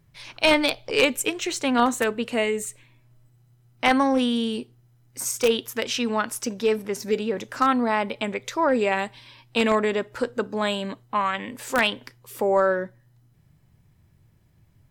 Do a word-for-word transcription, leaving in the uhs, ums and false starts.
And it's interesting also because Emily states that she wants to give this video to Conrad and Victoria in order to put the blame on Frank for